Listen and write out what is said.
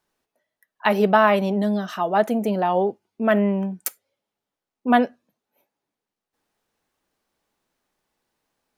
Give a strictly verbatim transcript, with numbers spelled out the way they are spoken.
อธิบายนิดนึงอะค่ะว่าจริงๆแล้วมันมัน